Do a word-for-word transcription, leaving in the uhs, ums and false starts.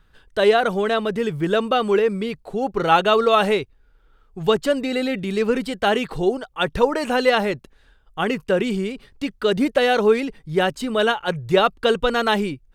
तयार होण्यामधील विलंबामुळे मी खूप रागावलो आहे. वचन दिलेली डिलिव्हरीची तारीख होऊन आठवडे झाले आहेत आणि तरीही ती कधी तयार होईल याची मला अद्याप कल्पना नाही.